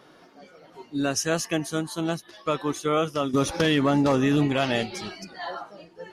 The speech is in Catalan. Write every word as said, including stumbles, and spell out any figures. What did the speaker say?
Les seves cançons són les precursores del gòspel i van gaudir d'un gran èxit.